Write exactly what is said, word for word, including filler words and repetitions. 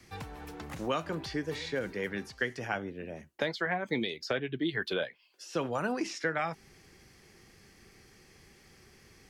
Welcome to the show, David. It's great to have you today. Thanks for having me. Excited to be here today. So why don't we start off